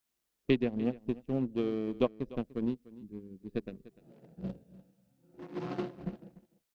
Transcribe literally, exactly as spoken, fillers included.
Et dernière session de- d'orchestre symphonique de, de cette année.